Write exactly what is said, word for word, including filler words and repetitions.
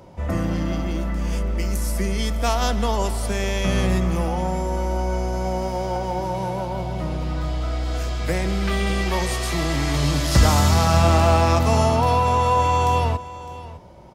Visítanos, Señor. Venimos humillados.